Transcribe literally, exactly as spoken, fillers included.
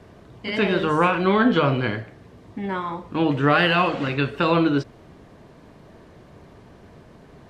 Looks like there's a rotten orange on there. No. Oh, dried out like it fell into the